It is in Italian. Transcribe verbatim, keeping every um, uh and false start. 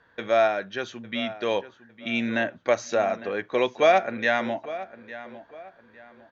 aveva già subito in passato. Eccolo qua, andiamo